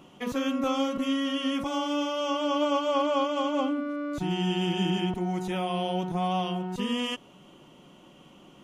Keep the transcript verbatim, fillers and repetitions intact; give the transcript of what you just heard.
神的地方，基督教堂。